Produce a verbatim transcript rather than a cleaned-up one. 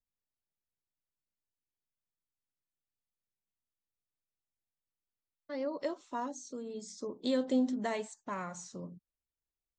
Ah, Eu, eu faço isso e eu tento dar espaço.